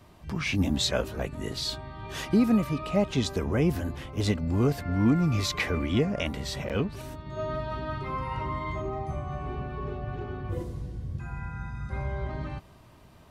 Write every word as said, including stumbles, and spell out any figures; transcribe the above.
pushing himself like this? Even if he catches the Raven, is it worth ruining his career and his health?